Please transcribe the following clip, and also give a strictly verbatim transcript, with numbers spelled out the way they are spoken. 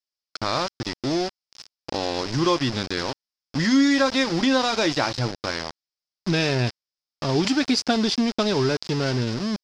자, 그리고 어, 유럽이 있는데요. 유일하게 우리나라가 이제 아시아 국가예요. 네. 어, 우즈베키스탄도 십육 강에 올랐지만은